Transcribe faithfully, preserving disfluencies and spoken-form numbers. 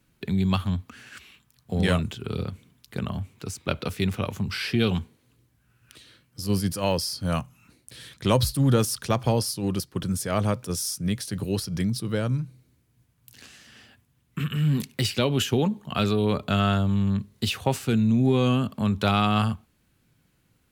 irgendwie machen. Und ja. äh, genau, das bleibt auf jeden Fall auf dem Schirm. So sieht's aus, ja. Glaubst du, dass Clubhouse so das Potenzial hat, das nächste große Ding zu werden? Ich glaube schon. Also ähm, ich hoffe nur, und da